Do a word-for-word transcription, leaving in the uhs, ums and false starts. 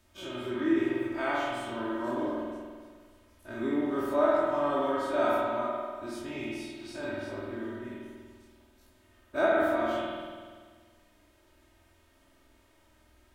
So as we read the Passion story of our Lord, and we will reflect upon our Lord's death and what this means to sinners like you and me. That reflection